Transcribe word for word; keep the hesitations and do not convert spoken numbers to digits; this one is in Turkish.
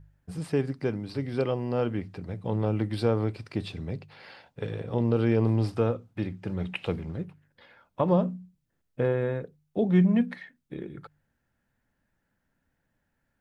Sevdiklerimizle güzel anılar biriktirmek, onlarla güzel vakit geçirmek, e, onları yanımızda biriktirmek, tutabilmek. Ama e, o günlük e,